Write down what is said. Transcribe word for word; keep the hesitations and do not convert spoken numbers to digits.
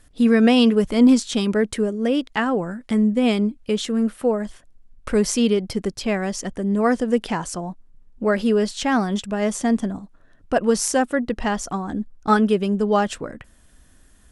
He remained within his chamber to a late hour, and then, issuing forth, proceeded to the terrace at the north of the castle, where he was challenged by a sentinel, but was suffered to pass on, on giving the watchword.